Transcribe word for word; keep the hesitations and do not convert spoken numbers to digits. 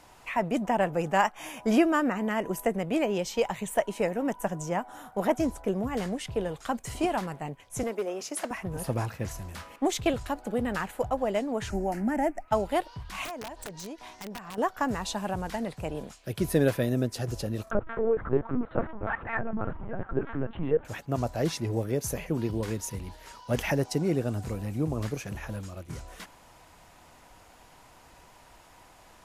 حبيت الدار البيضاء. اليوم معنا الاستاذ نبيل عياشي اخصائي في علوم التغذيه وغادي نتكلموا على مشكل القبض في رمضان. سي نبيل عياشي صباح النور. صباح الخير سميره. مشكل القبض بغينا نعرفوا اولا واش هو مرض او غير حاله تجي عندها علاقه مع شهر رمضان الكريم. اكيد سميره، فحينما نتحدث عن القبض هو يقدر يكون واحد الحاله مرضيه، يقدر يكون نتيجه واحد النمط عيش اللي هو غير صحي واللي هو غير سليم. وهذه الحاله الثانيه اللي غنهضروا عليها اليوم ما غنهضروش على الحاله المرضيه.